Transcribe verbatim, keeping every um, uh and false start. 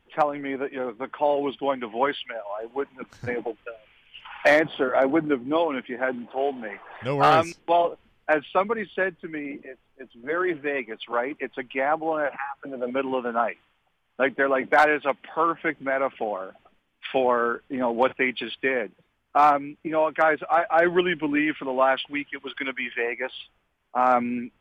telling me that, you know, the call was going to voicemail. I wouldn't have been able to answer. I wouldn't have known if you hadn't told me. No worries. Um, well, as somebody said to me, it's, it's very Vegas, right? It's a gamble and it happened in the middle of the night. Like, they're like, that is a perfect metaphor for, you know, what they just did. Um, you know, guys, I, I really believe for the last week it was going to be Vegas. Um,